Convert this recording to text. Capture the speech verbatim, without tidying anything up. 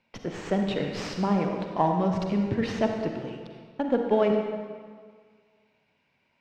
The centaur smiled almost imperceptibly, and the boy